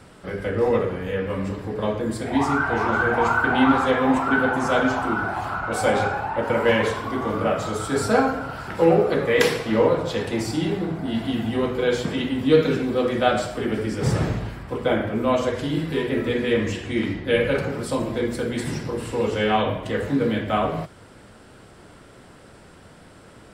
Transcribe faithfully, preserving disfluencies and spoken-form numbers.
Até agora, é, vamos recuperar o tempo de serviço e depois nas letras pequeninas é vamos privatizar isto tudo. Ou seja, através de contratos de associação ou até, pior, cheque em si e, e, de outras, e, e de outras modalidades de privatização. Portanto, nós aqui eh, entendemos que eh, a recuperação do tempo de serviço dos professores é algo que é fundamental.